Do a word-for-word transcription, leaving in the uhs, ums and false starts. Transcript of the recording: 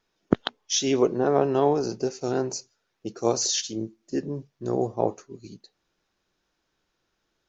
She would never know the difference because she didn't know how to read.